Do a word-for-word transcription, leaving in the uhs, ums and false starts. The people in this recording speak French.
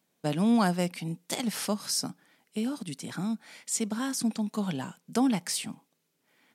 Ballon avec une telle force, et hors du terrain, ses bras sont encore là, dans l'action.